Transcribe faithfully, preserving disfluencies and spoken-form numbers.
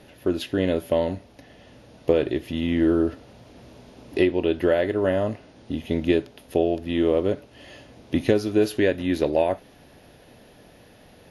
for the screen of the phone. But if you're able to drag it around, you can get full view of it. Because of this, we had to use a lock.